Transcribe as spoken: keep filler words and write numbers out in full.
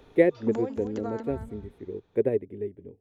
ꯀꯦꯠ ꯃꯤꯗꯜꯇꯟꯅ ꯃꯆꯥꯁꯤꯡꯒꯤ ꯐꯤꯔꯣꯜ ꯀꯗꯥꯏꯗꯒꯤ ꯂꯩꯕꯅꯣ